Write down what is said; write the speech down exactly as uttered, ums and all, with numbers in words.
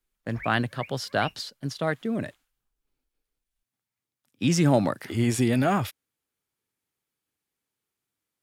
then find a couple steps and start doing it. Easy homework. Easy enough.